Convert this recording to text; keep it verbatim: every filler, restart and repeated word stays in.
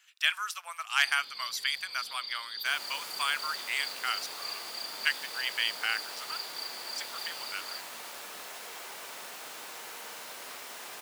Denver's the one that I have the most faith in. That's why I'm going with that. Both Feinberg and Kasparov pick the Green Bay Packers. I'm not super feeling that right